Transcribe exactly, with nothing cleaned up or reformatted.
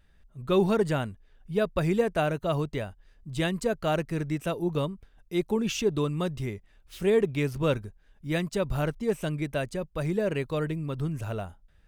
गौहर जान या पहिल्या तारका होत्या ज्यांच्या कारकिर्दीचा उगम एकोणीसशे दोन मध्ये फ्रेड गेझबर्ग यांच्या भारतीय संगीताच्या पहिल्या रेकॉर्डिंगमधून झाला.